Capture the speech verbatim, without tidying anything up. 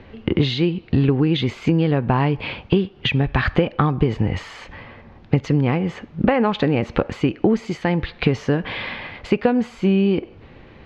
j'ai loué, j'ai signé le bail et je me partais en business. Mais tu me niaises? Ben non, je te niaise pas. C'est aussi simple que ça. C'est comme si